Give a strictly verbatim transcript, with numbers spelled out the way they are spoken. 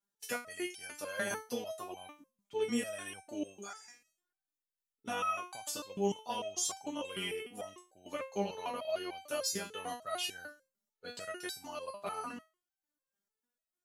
pelikieltoja. Ja ihan tuolla tavalla tuli mieleen joku kaksituhattaluvun alussa, kun oli Vancouver, Colorado ajoita ja siellä Donald Brashear vei törkeästi mailla päähän.